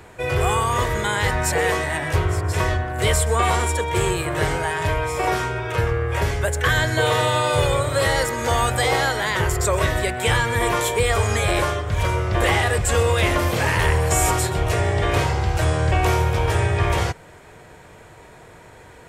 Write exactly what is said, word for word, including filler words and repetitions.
Of my tasks, this was to be the last. But I know there's more they'll ask. So if you're gonna kill me, better do it fast.